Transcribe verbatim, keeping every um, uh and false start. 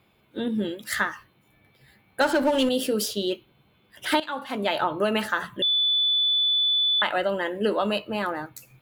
อือฮึ ค่ะ ก็คือพรุ่งนี้มีคิวชีต ให้เอาแผ่นใหญ่ออกด้วยไหมคะ? หรือ แปะไว้ตรงนั้น หรือว่าไม่ ไม่เอาแล้ว?